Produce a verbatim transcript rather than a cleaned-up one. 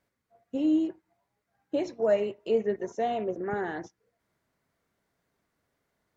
He, his way isn't the same as mine.